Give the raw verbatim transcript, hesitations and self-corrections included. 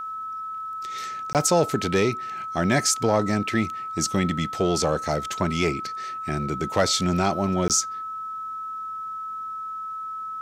That's all for today. Our next blog entry is going to be Polls Archive twenty-eight, and the question in that one was,